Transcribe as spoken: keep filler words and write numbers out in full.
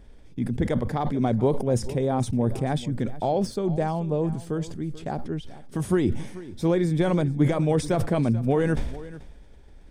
You can pick up a copy of my book, Less Chaos, More Cash. You can also download the first three chapters for free. So, ladies and gentlemen, we got more stuff coming. More interviews.